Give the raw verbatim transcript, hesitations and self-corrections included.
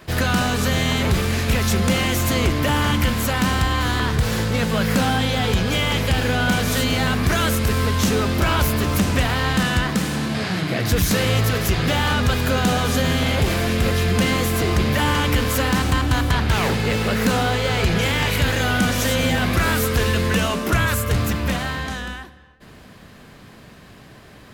Козырь, хочу вместе до конца. Неплохой я и не хороший, я просто хочу, просто тебя. Хочу жить у тебя под кожей, хочу вместе до конца. Неплохой я и не хороший, я просто люблю, просто тебя.